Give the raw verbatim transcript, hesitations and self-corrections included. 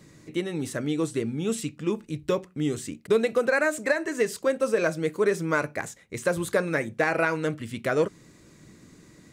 Tienen mis amigos de Music Club y Top Music, donde encontrarás grandes descuentos de las mejores marcas. ¿Estás buscando una guitarra, un amplificador?